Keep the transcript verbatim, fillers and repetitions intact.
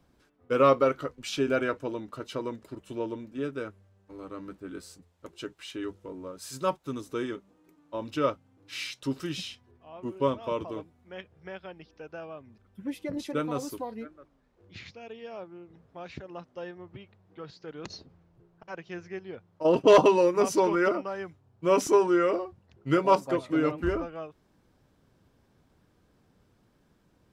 Beraber bir şeyler yapalım, kaçalım, kurtulalım diye de. Allah rahmet eylesin. Yapacak bir şey yok vallahi. Siz ne yaptınız dayı? Amca. Şşş, Tufiş. Tufan pardon. Me mekanikte devam. Tufiş gelmiş şöyle kabus var diye. İşler iyi abi. Maşallah dayımı bir gösteriyoruz. Herkes geliyor. Allah Allah, nasıl oluyor? Dayım. Nasıl oluyor? Ne maskotlu yapıyor?